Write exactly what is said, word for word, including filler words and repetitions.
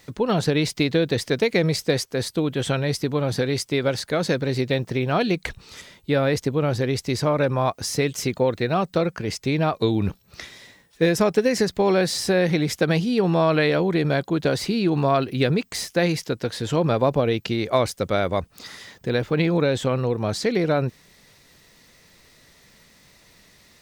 Punase Risti töödest ja tegemistest. Stuudios on Eesti Punase Risti värske asepresident Riina Allik ja Eesti Punase Risti Saaremaa seltsi koordinaator Kristiina Õun. Saate teises pooles helistame Hiiumaale ja uurime, kuidas Hiiumaal ja miks tähistatakse Soome Vabariigi aastapäeva. Telefoni juures on Urmas Selirand.